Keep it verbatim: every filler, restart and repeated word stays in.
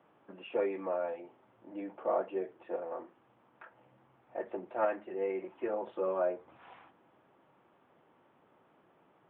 to show you my new project. Um, had some time today to kill, so I